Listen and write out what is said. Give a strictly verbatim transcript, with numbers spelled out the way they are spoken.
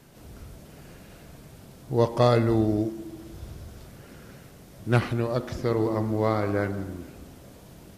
وقالوا نحن أكثر أموالا